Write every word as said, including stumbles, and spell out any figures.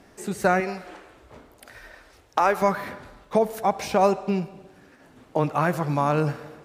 zu sein, einfach Kopf abschalten und einfach mal